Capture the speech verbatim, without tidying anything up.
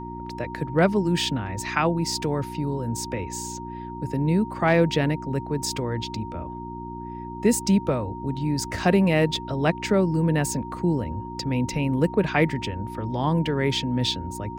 that could revolutionize how we store fuel in space with a new cryogenic liquid storage depot. This depot would use cutting-edge electroluminescent cooling to maintain liquid hydrogen for long-duration missions like